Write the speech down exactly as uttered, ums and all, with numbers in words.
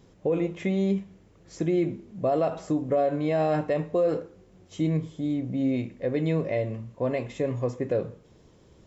Holy Tree, Sri Balasubrahmanya Temple, Chin Bee Avenue and Connexion Hospital.